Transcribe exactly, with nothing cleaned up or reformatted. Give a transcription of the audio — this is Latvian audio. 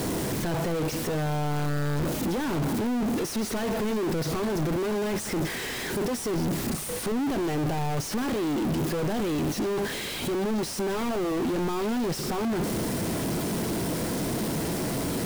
tā teikt, jā, nu, es visu laiku pieņemu tos pamatus, bet man liekas, ka nu, tas ir fundamentāli svarīgi to darīt. Nu, ja mums nav, ja mājas pamat